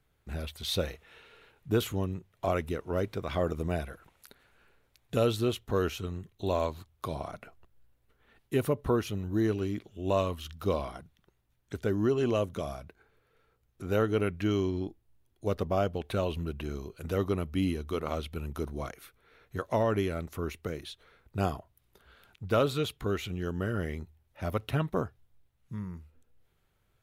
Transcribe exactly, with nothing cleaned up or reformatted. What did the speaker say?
has to say. This one ought to get right to the heart of the matter. Does this person love God? If a person really loves God, if they really love God, they're going to do what the Bible tells them to do, and they're going to be a good husband and good wife. You're already on first base. Now, does this person you're marrying have a temper? Hmm.